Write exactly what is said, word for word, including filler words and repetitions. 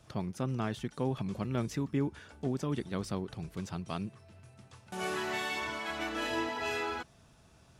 唐真奶雪糕含菌量超標，澳洲亦有售同款產品。